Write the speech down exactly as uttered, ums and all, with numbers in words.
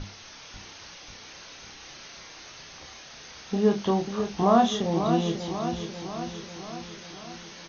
ютуб маша и медведь.